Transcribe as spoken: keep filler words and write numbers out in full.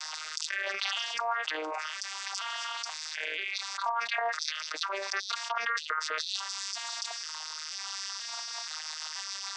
Contact between the cylinder surface